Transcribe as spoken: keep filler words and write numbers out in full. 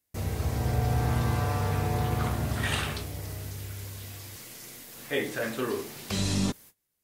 Hey, time to root.